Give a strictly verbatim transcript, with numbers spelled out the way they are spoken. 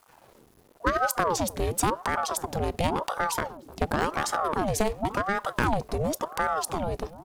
Vahvistamisesta ja tsemppaamisesta tulee pienempi osa, joka aikaisemmin oli se, mikä vaati älyttömästi ponnisteluita.